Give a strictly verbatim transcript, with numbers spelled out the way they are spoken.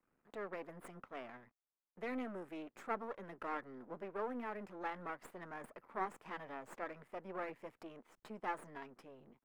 Raven Sinclair. Their new movie, Trouble in the Garden, will be rolling out into Landmark cinemas across Canada starting February fifteenth, two thousand nineteen.